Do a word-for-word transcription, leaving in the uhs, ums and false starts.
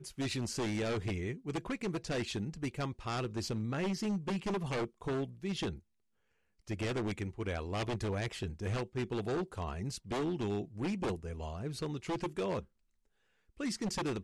It's Vision C E O here with a quick invitation to become part of this amazing beacon of hope called Vision. Together we can put our love into action to help people of all kinds build or rebuild their lives on the truth of God. Please consider the